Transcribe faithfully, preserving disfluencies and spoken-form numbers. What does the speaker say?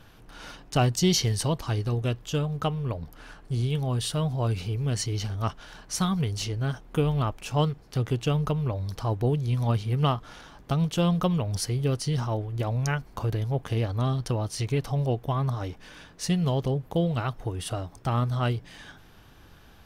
就係之前所提到嘅張金龍以外傷害險嘅事情啊。三年前呢，姜立春就叫張金龍投保意外險啦。等張金龍死咗之後，又呃佢哋屋企人啦，就話自己通過關係先攞到高額賠償，但係